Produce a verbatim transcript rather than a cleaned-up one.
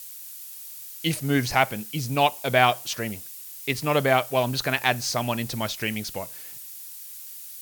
if moves happen, is not about streaming. It's not about, well, I'm just going to add someone into my streaming spot.